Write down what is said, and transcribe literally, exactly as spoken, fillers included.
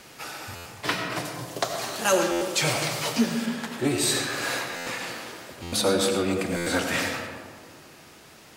Raúl. Chao. Gris, no sabes lo bien que me desperté.